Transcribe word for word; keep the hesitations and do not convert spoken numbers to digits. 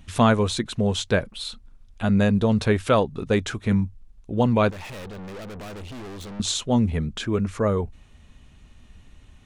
five or six more steps, and then Dante felt that they took him one by the head and the other by the heels and swung him to and fro.